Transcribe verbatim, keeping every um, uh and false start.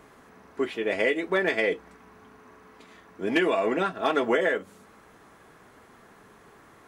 push it ahead, it went ahead. The new owner, unaware of